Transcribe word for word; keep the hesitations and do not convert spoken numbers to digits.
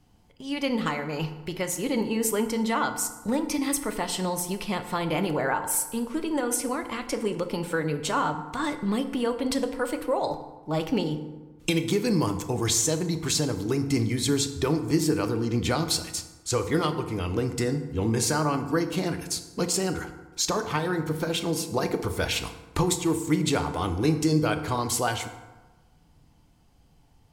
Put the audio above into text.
You didn't hire me because you didn't use LinkedIn Jobs. LinkedIn has professionals you can't find anywhere else, including those who aren't actively looking for a new job, but might be open to the perfect role, like me. In a given month, over seventy percent of LinkedIn users don't visit other leading job sites. So if you're not looking on LinkedIn, you'll miss out on great candidates like Sandra. Start hiring professionals like a professional. Post your free job on linkedin dot com slash